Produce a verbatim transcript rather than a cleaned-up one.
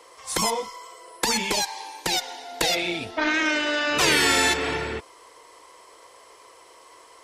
Smoke weed, hey.